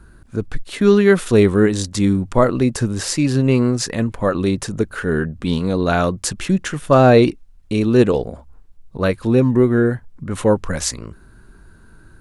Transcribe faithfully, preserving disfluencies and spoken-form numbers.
The peculiar flavor is due partly to the seasonings and partly to the curd being allowed to putrefy a little, like Limburger, before pressing.